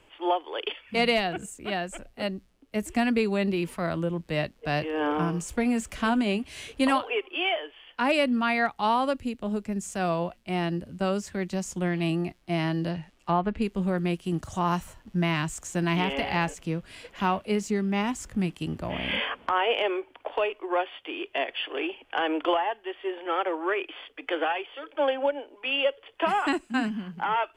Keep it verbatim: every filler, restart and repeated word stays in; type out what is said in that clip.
It's lovely. It is, yes. And it's going to be windy for a little bit, but yeah. um, spring is coming. You know, oh, it is. I admire all the people who can sew and those who are just learning and all the people who are making cloth masks. And I have yes. to ask you, how is your mask making going? I am quite rusty, actually. I'm glad this is not a race because I certainly wouldn't be at the top. uh,